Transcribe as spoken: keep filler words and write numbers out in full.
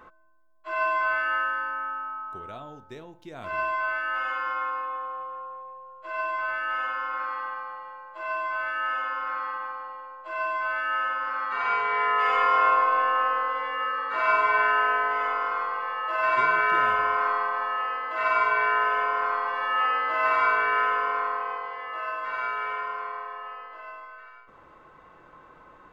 Coral Del Chiaro.